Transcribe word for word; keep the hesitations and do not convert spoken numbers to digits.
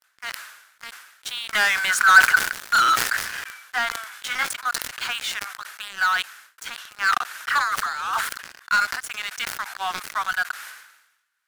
that the genome is like a book, then genetic modification would be like taking out a paragraph and putting in a different one from another